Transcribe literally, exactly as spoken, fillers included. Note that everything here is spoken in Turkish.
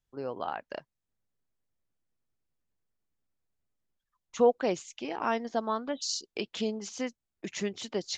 oluyorlardı. Çok eski. Aynı zamanda ş- ikincisi, üçüncüsü de